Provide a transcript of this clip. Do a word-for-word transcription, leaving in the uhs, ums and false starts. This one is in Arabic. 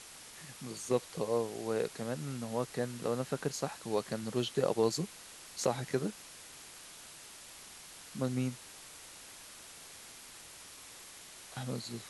بالضبط آه، وكمان إن هو كان لو أنا فاكر صح هو كان رُشدي أباظة، صح كده؟ أُمّال مين؟ أحمد ظافر.